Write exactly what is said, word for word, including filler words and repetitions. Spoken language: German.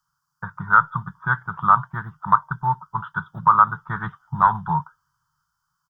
Es gehört zum Bezirk des Landgerichts Magdeburg und des Oberlandesgerichts Naumburg.